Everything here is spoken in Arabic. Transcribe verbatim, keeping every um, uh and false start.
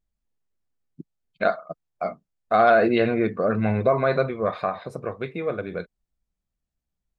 لا. آه آه، يعني بيبقى الموضوع المية ده بيبقى ح- حسب رغبتي ولا بيبقى؟